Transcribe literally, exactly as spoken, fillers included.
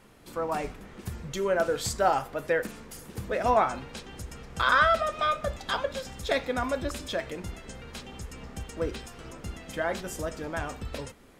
for like doing other stuff, but they're wait hold on I'm, I'm, I'm, I'm just checking I'm just checking wait drag the selected amount. Oh,